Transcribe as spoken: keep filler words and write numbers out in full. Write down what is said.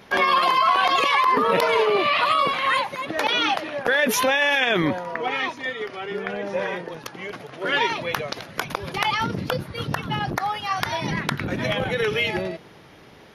Grand slam! What did I say to you, buddy? What did I say? It was beautiful. Ready? Wait on that. Dad, I was just thinking about going out there. I think we're going to leave.